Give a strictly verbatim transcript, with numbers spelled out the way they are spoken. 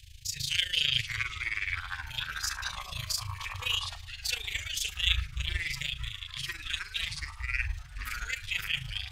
Since I really like it. So here's the thing that always got me. Correct me if I'm wrong.